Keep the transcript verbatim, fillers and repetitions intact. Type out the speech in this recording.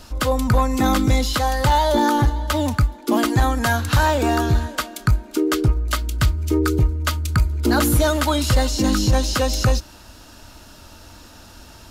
Mbona umeshalala, mm, wanaona haya. Nafsi yangu isha sha sha sha sha